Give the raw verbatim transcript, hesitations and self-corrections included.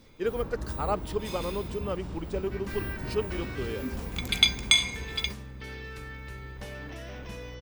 এরকম একটা খারাপ ছবি বানানোর জন্য আমি পরিচালকের উপর ভীষণ বিরক্ত হয়ে আছি।